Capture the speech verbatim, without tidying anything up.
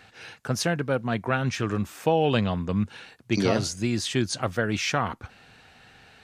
concerned about my grandchildren falling on them because yeah. these chutes are very sharp.